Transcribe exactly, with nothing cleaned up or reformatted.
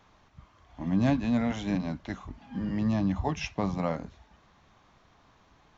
у меня день рождения ты меня не хочешь поздравить